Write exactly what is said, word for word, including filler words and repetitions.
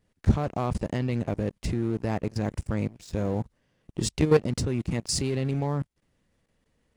cut off the ending of it to that exact frame. So just do it until you can't see it anymore.